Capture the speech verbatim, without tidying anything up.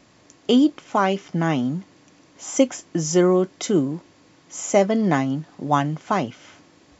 eight five nine six zero two seven nine one five